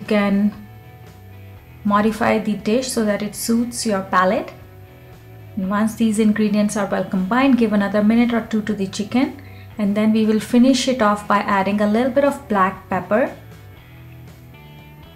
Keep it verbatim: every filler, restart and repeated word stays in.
You can modify the dish so that it suits your palate. And once these ingredients are well combined, give another minute or two to the chicken, and then we will finish it off by adding a little bit of black pepper.